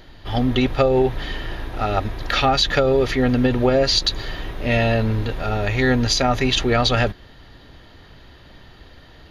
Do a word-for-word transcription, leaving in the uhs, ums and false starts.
Home Depot, um, Costco if you're in the Midwest, and uh, here in the Southeast we also have